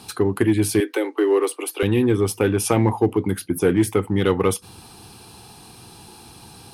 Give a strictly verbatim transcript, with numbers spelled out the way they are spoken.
кризиса и темпы его распространения застали самых опытных специалистов мира врасплох.